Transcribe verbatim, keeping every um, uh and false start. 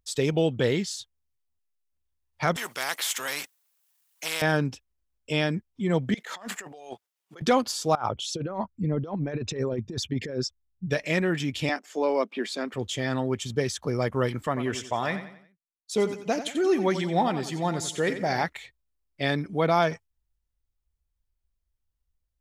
stable base, have your back straight, and, and, you know, be comfortable, but don't slouch. So don't, you know, don't meditate like this, because the energy can't flow up your central channel, which is basically like right in front of your spine. So th that's really what you want, is you want a straight back. And what I,